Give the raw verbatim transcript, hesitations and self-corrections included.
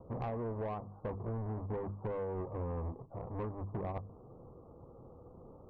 I will watch the Blues Day show and uh, Emergency Office